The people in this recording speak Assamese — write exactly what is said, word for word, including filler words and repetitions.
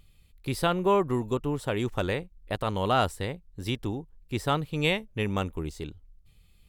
কিষাণগড় দুৰ্গটোৰ চাৰিওফালে এটা নলা আছে যিটো কিষাণ সিঙে নিৰ্মাণ কৰিছিল।